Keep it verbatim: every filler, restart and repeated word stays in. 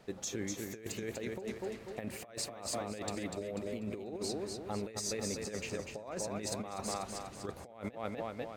to thirty people, and face masks may need to be worn indoors unless an exemption applies, and this mask requirement